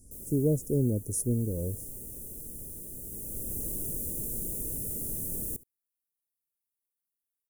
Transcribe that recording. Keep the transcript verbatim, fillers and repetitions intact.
She rushed in at the swing doors.